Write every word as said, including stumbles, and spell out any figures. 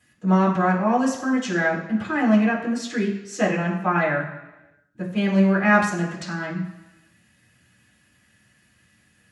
The mob brought all this furniture out and, piling it up in the street, set it on fire. The family were absent at the time.